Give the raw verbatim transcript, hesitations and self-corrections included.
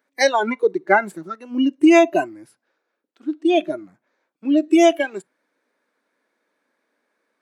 Έλα Νίκο, τι κάνεις και αυτά, και μου λέει τι έκανες. Του λέει τι έκανα. Μου λέει τι έκανες.